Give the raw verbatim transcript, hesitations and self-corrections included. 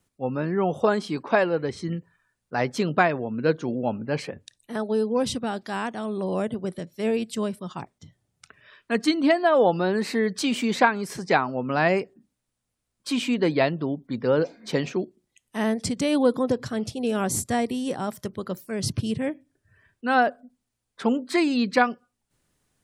我们用欢喜快乐的心来敬拜我们的主，我们的神。And we worship our God, our Lord, with a very joyful heart. 那今天呢，我们是继续上一次讲，我们来继续的研读彼得前书。And today we're going to continue our study of the book of First Peter. 那从这一章